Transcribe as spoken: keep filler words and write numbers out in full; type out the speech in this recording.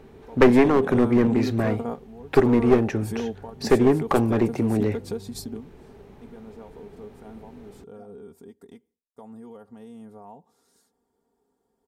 Veient el que no havien vist mai, dormirien junts, serien com marit i muller. Ik ben er zelf ook groot fan van, dus uh, ik, ik kan heel erg mee in je verhaal.